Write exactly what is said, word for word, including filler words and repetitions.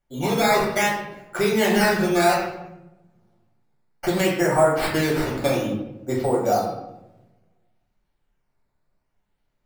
You guys can't clean your hands enough to make your heart spiritually clean before God.